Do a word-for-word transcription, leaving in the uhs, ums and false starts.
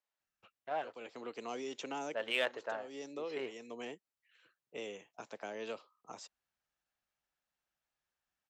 Claro. Yo, por ejemplo, que no había dicho nada, la que liga te estaba viendo sí. y riéndome eh, hasta cagué yo. Así.